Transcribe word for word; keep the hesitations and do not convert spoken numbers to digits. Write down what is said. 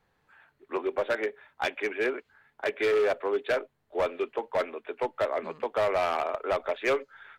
Lo que pasa que hay que ver, hay que aprovechar cuando to, cuando te toca, cuando toca la, la ocasión